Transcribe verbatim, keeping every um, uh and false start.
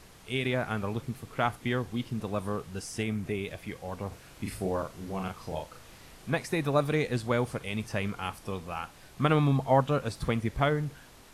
area and are looking for craft beer, we can deliver the same day if you order before one o'clock. Next day delivery is well for any time after that. Minimum order is twenty pounds.